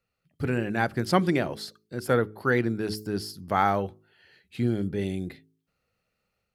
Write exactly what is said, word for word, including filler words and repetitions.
put it in a napkin, something else, instead of creating this this vile human being